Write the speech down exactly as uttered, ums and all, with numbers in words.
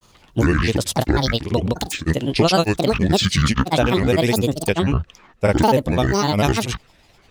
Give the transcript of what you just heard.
Tak